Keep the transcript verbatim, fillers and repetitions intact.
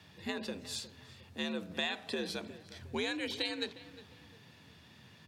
repentance and of baptism. We understand that